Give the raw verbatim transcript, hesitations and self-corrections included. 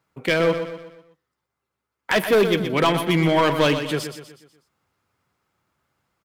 go. I feel like it would almost be more of like just